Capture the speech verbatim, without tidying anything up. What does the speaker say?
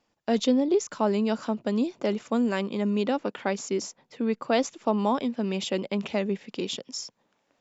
A journalist calling your company telephone line in the middle of A crisis to request for more information and clarifications